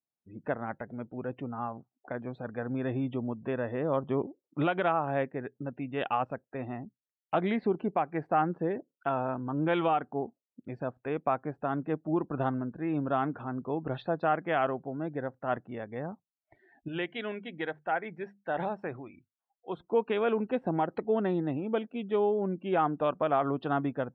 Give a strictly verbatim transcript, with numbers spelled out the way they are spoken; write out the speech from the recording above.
कर्नाटक में पूरे चुनाव का जो सरगर्मी रही, जो मुद्दे रहे और जो लग रहा है कि नतीजे आ सकते हैं। अगली सुर्खी पाकिस्तान से। आ, मंगलवार को इस हफ्ते पाकिस्तान के पूर्व प्रधानमंत्री इमरान खान को भ्रष्टाचार के आरोपों में गिरफ्तार किया गया, लेकिन उनकी गिरफ्तारी जिस तरह से हुई उसको केवल उनके समर्थकों ने ही नहीं बल्कि जो उनकी आमतौर पर आलोचना भी करते